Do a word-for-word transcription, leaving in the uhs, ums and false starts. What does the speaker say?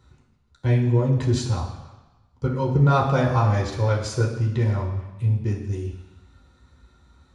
I am going to stop, but open not thy eyes till I have set thee down and bid thee.